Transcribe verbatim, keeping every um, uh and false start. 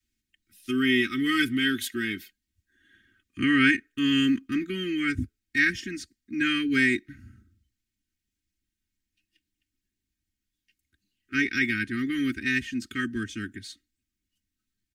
Three. I'm going with Merrick's Grave. All right. Um, I'm going with Ashton's. No, wait. I I got you. I'm going with Ashton's Cardboard Circus.